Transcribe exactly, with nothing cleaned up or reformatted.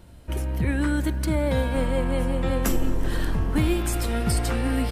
Through the day, weeks turns to